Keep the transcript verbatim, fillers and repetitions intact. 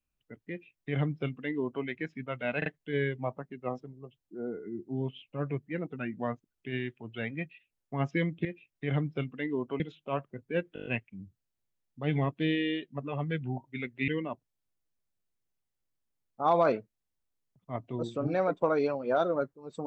करके फिर हम चल पड़ेंगे ऑटो लेके सीधा डायरेक्ट माता के जहाँ से मतलब अ, वो स्टार्ट होती है ना चढ़ाई, वहां पे पहुंच जाएंगे। वहां से हम फिर फिर हम चल पड़ेंगे ऑटो, फिर स्टार्ट करते हैं ट्रैकिंग। भाई वहां पे मतलब हमें भूख भी लग गई हो ना। हाँ भाई, हाँ तो मैं सुनने भूख में लग। थोड़ा ये हूँ यार, मैं तुम्हें